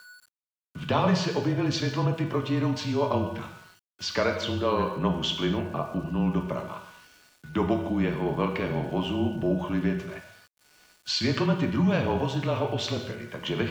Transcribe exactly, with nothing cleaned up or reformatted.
V dáli se objevily světlomety protijedoucího auta. Skaret sundal nohu z plynu a uhnul doprava. Do boku jeho velkého vozu bouchly větve. Světlomety druhého vozidla ho oslepily, takže ve